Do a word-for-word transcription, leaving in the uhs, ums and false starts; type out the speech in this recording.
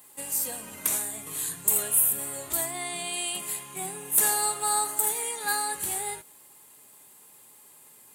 胸怀，我思维人怎么会老天